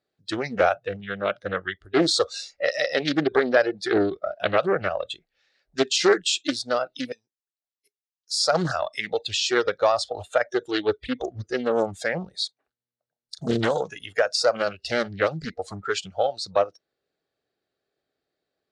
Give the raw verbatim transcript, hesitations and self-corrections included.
doing that, then you're not going to reproduce. So, and even to bring that into another analogy, the church is not even somehow able to share the gospel effectively with people within their own families. We know that you've got seven out of ten young people from Christian homes. About